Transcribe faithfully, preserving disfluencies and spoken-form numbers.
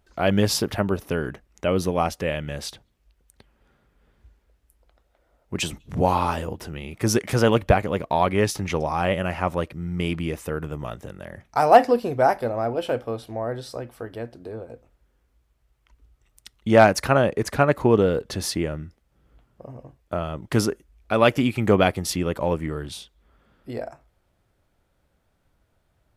I missed September third. That was the last day I missed. Which is wild to me, because because I look back at like August and July, and I have like maybe a third of the month in there. I like looking back at them. I wish I post more. I just like forget to do it. Yeah, it's kind of it's kind of cool to to see them, uh-huh. um, because I like that you can go back and see like all of yours. Yeah.